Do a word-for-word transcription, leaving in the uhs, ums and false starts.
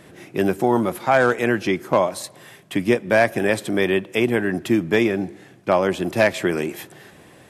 in the form of higher energy costs to get back an estimated eight hundred two billion dollars in tax relief.